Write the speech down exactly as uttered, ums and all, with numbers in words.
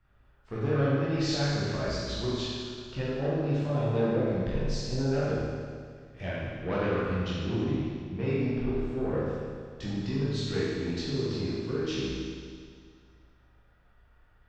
For there are many sacrifices which can only find their recompense in another, and whatever ingenuity may be put forth to demonstrate the utility of virtue,